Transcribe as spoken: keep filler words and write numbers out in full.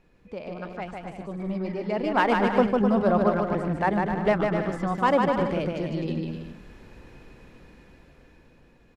È una festa, secondo me, vederli arrivare, poi qualcuno però può rappresentare un problema. Come possiamo fare per proteggerli?